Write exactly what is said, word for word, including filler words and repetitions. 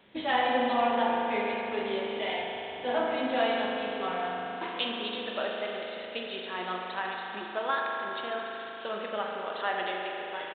Sharing Laura's experience with you today. So I hope you're enjoying our piece, Laura. Indeed, just about to say, I mean, it's just Fiji time all the time. It just means relax and chill. So when people ask me what time I do things, it's like